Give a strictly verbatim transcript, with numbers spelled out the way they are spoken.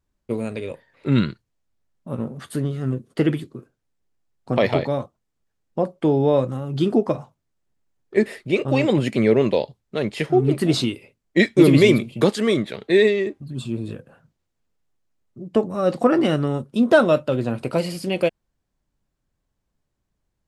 局なんだけど、うん。あの、普通にあのテレビ局かなはいはい。とか、あとはな、銀行か。え、銀あの、行今の時期にやるんだ。何地方三銀行？菱、え、うん、三菱、メイン、三菱、ガチメインじゃん。ええ三菱 ユーエフジェー。と、あ、これね、あの、インターンがあったわけじゃなくて、会社説明会